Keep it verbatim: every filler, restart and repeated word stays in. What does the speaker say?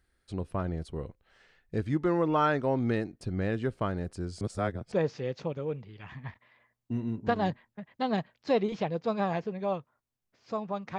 personal finance world. If you've been relying on Mint to manage your finances, 这写错的问题啦。嗯嗯，当然，当然最理想的状况还是能够双方开